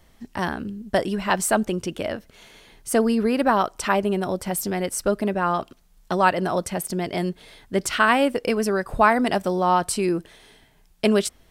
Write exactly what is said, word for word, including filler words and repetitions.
um, but you have something to give. So we read about tithing in the Old Testament. It's spoken about a lot in the Old Testament. And the tithe, it was a requirement of the law to, in which